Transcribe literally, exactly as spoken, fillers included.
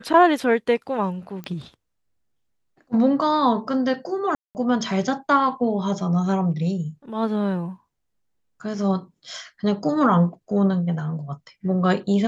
차라리 절대 꿈 안 꾸기. 뭔가, 근데 꿈을 안 꾸면 잘 잤다고 하잖아, 사람들이. 맞아요. 그래서 그냥 꿈을 안 꾸는 게 나은 것 같아. 뭔가 이상,